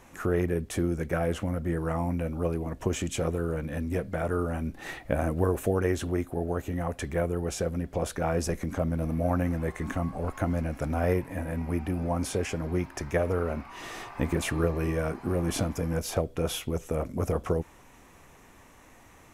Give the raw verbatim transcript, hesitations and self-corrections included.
created to the guys want to be around and really want to push each other and, and get better. And uh, we're four days a week, we're working out together with seventy plus guys. They can come in in the morning and they can come or come in at the night, and, and we do one session a week together, and I think it's really uh, really something that's helped us with uh, with our program.